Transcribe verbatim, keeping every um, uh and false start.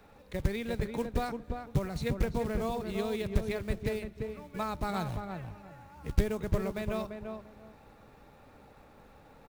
que pedirles disculpas por la siempre pobre voz y hoy especialmente más apagada. Espero que por lo menos